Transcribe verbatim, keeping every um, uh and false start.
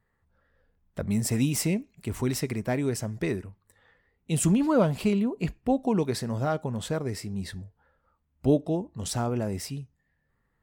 También se dice que fue el secretario de San Pedro. En su mismo evangelio es poco lo que se nos da a conocer de sí mismo. Poco nos habla de sí.